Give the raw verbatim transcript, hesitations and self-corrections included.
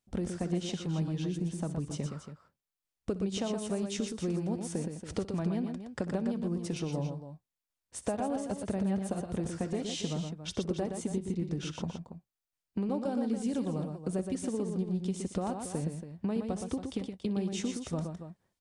происходящих в моей жизни событиях. Подмечала свои чувства и эмоции в тот момент, когда мне было тяжело. Старалась отстраняться от происходящего, чтобы дать себе передышку. Много анализировала, записывала в дневнике ситуации, мои поступки и мои чувства,